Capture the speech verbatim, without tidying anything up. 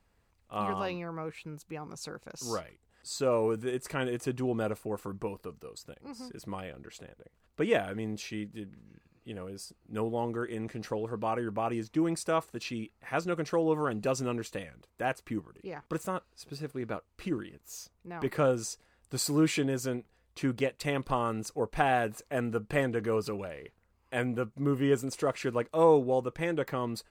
You're um, letting your emotions be on the surface. Right. So it's kind of, it's a dual metaphor for both of those things, mm-hmm. is my understanding. But yeah, I mean, she, you know, is no longer in control of her body. Her body is doing stuff that she has no control over and doesn't understand. That's puberty. Yeah. But it's not specifically about periods. No. Because the solution isn't to get tampons or pads and the panda goes away. And the movie isn't structured like, oh, well, the panda comes,